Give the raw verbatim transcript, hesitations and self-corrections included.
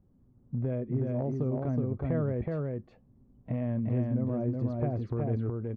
that is that also, is also kind of a parrot, parrot and, and has memorized, memorized his password, his password and